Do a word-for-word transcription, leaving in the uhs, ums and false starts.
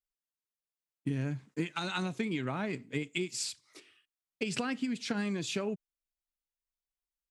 Yeah, it, and, and I think you're right. It, it's it's like he was trying to show